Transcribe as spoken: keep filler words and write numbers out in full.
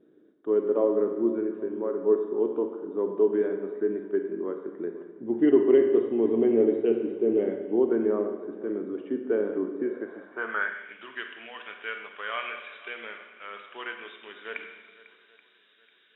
To je Dravograd, Buzerica in Mariborski otok za obdobje naslednjih petindvajset let. V okviru projekta smo zamenjali vse sisteme vodenja, sisteme zaščite, revolucijske sisteme in druge pomožne ter napajalne sisteme. Sporedno smo izvedli